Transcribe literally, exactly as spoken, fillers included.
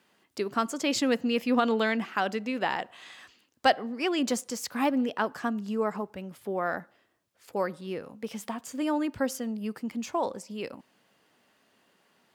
Do a consultation with me if you want to learn how to do that. But really just describing the outcome you are hoping for for you, because that's the only person you can control is you.